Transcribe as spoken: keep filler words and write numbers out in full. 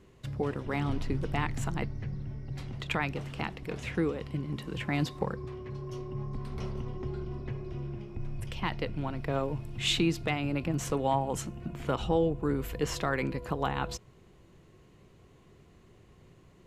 pour it around to the backside to try and get the cat to go through it and into the transport. The cat didn't want to go. She's banging against the walls. The whole roof is starting to collapse.